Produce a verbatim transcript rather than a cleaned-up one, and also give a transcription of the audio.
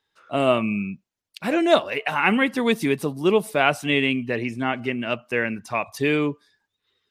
Um, I don't know. I'm right there with you. It's a little fascinating that he's not getting up there in the top two.